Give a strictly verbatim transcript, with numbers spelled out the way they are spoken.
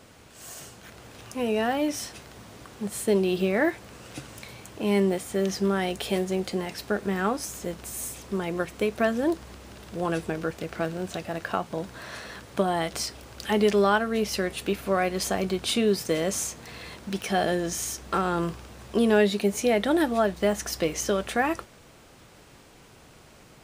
Hey guys, it's Cindy here, and this is my Kensington Expert mouse. It's my birthday present, one of my birthday presents. I got a couple, but I did a lot of research before I decided to choose this because, um, you know, as you can see, I don't have a lot of desk space, so a track